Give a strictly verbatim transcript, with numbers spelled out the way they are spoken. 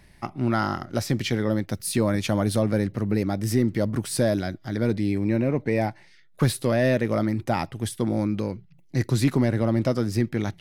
una, la semplice regolamentazione, diciamo, a risolvere il problema. Ad esempio a Bruxelles, a livello di Unione Europea, questo è regolamentato, questo mondo, e così come è regolamentato ad esempio